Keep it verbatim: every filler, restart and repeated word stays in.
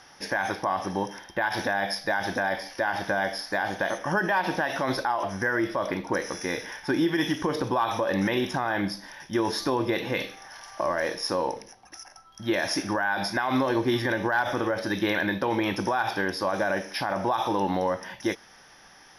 as fast as possible. Dash attacks, dash attacks, dash attacks, dash attack. Her dash attack comes out very fucking quick, okay? So even if you push the block button many times, you'll still get hit. Alright, so yeah, see, grabs. Now I'm knowing, okay, he's gonna grab for the rest of the game and then throw me into blasters, so I gotta try to block a little more. Get